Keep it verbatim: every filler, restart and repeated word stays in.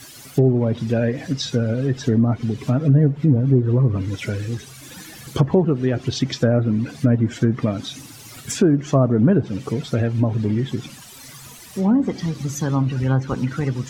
all the way today. It's uh, it's a remarkable plant, and there, you know, there's a lot of them in Australia. There's purportedly up to six thousand native food plants. Food, fibre and medicine, of course, they have multiple uses. Why has it taken us so long to realise what an incredible